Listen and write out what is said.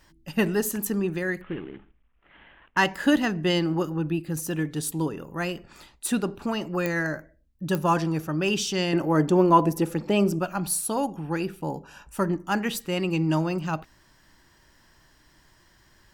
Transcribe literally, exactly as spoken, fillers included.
And listen to me very clearly. I could have been what would be considered disloyal, right? To the point where divulging information or doing all these different things. But I'm so grateful for understanding and knowing how